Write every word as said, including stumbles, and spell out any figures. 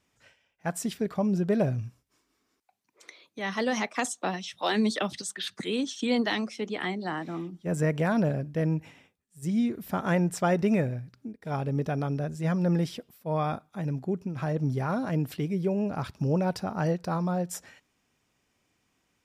Herzlich willkommen, Sibylle. Ja, hallo Herr Kasper, ich freue mich auf das Gespräch. Vielen Dank für die Einladung. Ja, sehr gerne, denn Sie vereinen zwei Dinge gerade miteinander. Sie haben nämlich vor einem guten halben Jahr einen Pflegejungen, acht Monate alt damals,